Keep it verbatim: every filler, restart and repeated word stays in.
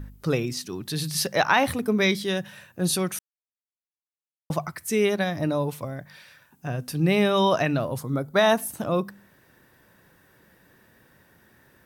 plays doet. Dus het is eigenlijk een beetje een soort over acteren en over uh, toneel en over Macbeth ook.